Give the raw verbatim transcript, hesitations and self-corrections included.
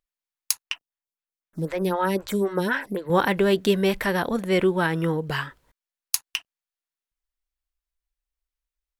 Mũthenya wa Juma nĩguo andũ aingĩ mekaga ũtheru wa nyũmba.